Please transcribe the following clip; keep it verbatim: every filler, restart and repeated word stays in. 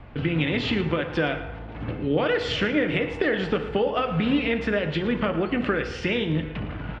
being an issue, but uh, what a string of hits there. Just a full up B into that Jigglypuff looking for a sing.